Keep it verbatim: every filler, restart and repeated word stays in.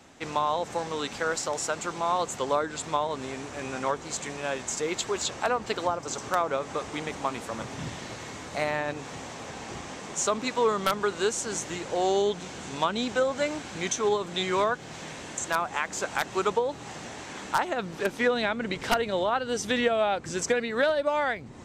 Mall, formerly Carousel Center Mall. It's the largest mall in the, in the northeastern United States, which I don't think a lot of us are proud of, but we make money from it. And some people remember this as the old Money Building, Mutual of New York. It's now AXA Equitable. I have a feeling I'm going to be cutting a lot of this video out because it's going to be really boring.